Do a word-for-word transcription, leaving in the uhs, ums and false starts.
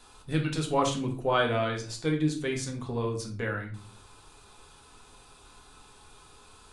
The hypnotist watched him with quiet eyes, studied his face and clothes and bearing.